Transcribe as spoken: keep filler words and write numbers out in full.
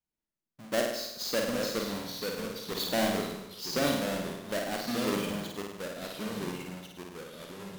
Next sentence responded, saying that the accusations with the accusations with the